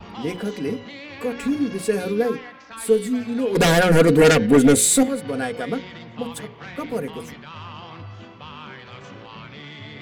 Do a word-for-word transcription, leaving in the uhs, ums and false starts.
लेखकले कठिन विषयहरूलाई सजिलो उदाहरणहरूद्वारा बुझ्न सहज बनाएकामा म छक्क परेको छु।